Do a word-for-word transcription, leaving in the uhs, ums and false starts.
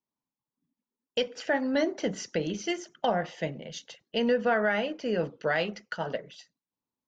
Its fragmented spaces are finished in a variety of bright colors.